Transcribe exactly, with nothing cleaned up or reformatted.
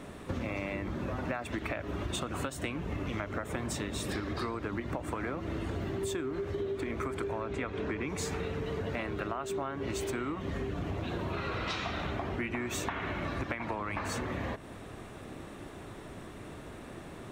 And let's recap. So the first thing in my preference is to grow the REIT portfolio. Two, to improve the quality of the buildings. And the last one is to reduce the bank borrowings.